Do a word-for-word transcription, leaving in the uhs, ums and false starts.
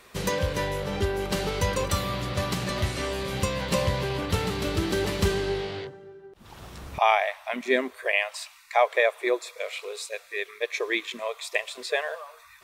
Hi, I'm Jim Krantz, cow-calf field specialist at the Mitchell Regional Extension Center.